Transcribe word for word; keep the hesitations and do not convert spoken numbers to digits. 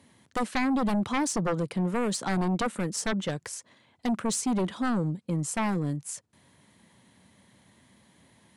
They found it impossible to converse on indifferent subjects and proceeded home in silence.